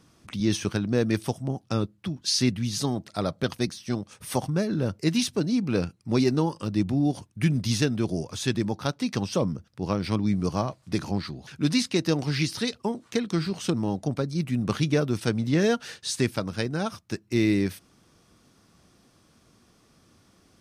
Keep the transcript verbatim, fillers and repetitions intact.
pliée sur elle-même et formant un tout séduisant à la perfection formelle, est disponible moyennant un débours d'une dizaine d'euros. Assez démocratique en somme pour un Jean-Louis Murat des grands jours. Le disque a été enregistré en quelques jours seulement en compagnie d'une brigade familière, Stéphane Reinhardt et